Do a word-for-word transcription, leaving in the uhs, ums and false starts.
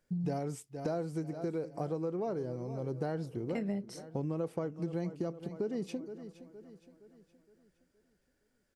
Derz, derz dedikleri araları var ya, yani onlara derz diyorlar. Evet. Onlara farklı renk yaptıkları için